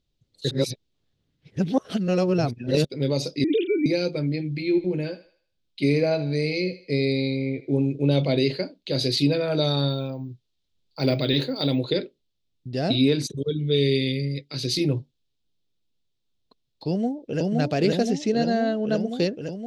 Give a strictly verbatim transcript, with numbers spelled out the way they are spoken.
Sí, sí. No lo volamos. Me, me pasa. Y el día también vi una que era de eh, un- una pareja que asesinan a la, a la pareja, a la mujer, ¿Ya? y él se vuelve asesino. ¿Cómo? Una pareja asesinan a una mujer